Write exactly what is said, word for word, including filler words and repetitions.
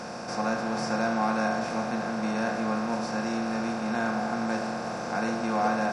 الصلاة والسلام على أشرف الأنبياء والمرسلين نبينا محمد عليه وعلى